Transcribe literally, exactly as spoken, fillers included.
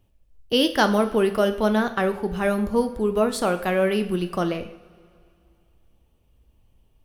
এই কামৰ পৰিকল্পনা আৰু শুভাৰম্ভও পূৰ্বৰ চৰকাৰৰেই বুলি কলে